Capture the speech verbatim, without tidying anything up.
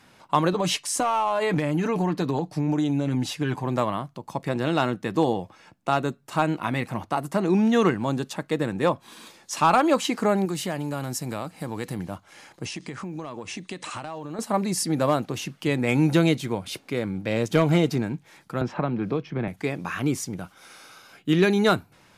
아무래도 뭐 식사의 메뉴를 고를 때도 국물이 있는 음식을 고른다거나 또 커피 한 잔을 나눌 때도 따뜻한 아메리카노, 따뜻한 음료를 먼저 찾게 되는데요. 사람 역시 그런 것이 아닌가 하는 생각 해보게 됩니다. 쉽게 흥분하고 쉽게 달아오르는 사람도 있습니다만 또 쉽게 냉정해지고 쉽게 매정해지는 그런 사람들도 주변에 꽤 많이 있습니다. 일 년, 이 년